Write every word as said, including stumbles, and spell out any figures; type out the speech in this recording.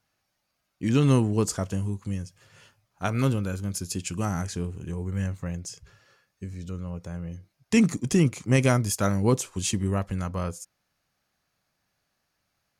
You don't know what Captain Hook means. I'm not the one that's going to teach you. Go and ask your, your women friends if you don't know what I mean. Think, think, Megan Thee Stallion, what would she be rapping about?